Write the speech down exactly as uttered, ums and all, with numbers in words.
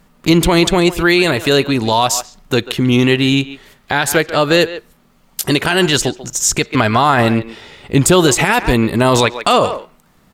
in twenty twenty-three, and I feel like we lost the community aspect of it, and it kind of just skipped my mind until this happened, and I was like, oh,